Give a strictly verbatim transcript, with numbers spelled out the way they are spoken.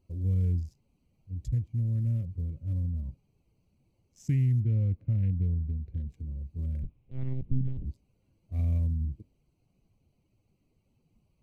was intentional or not, but I don't know. Seemed uh, kind of intentional, but um,